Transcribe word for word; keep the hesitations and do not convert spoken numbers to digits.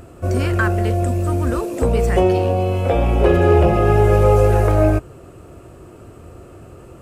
আপেলের টুকরোগুলো ডুবে থাকে।